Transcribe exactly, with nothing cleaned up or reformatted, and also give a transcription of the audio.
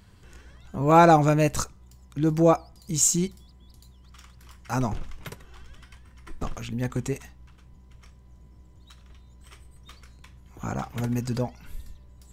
Voilà, on va mettre le bois ici. Ah non. Non, je l'ai mis à côté. Voilà, on va le mettre dedans.